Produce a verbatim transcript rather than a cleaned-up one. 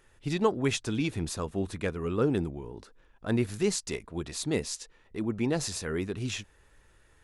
He did not wish to leave himself altogether alone in the world, and if this Dick were dismissed, it would be necessary that he should